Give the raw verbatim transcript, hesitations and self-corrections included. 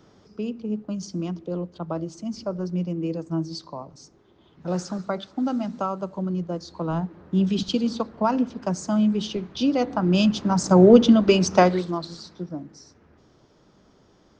respeito e reconhecimento pelo trabalho essencial das merendeiras nas escolas. Elas são parte fundamental da comunidade escolar e investir em sua qualificação e investir diretamente na saúde e no bem-estar dos nossos estudantes.